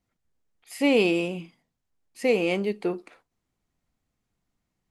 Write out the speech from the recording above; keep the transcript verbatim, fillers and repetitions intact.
Sí, sí, en YouTube.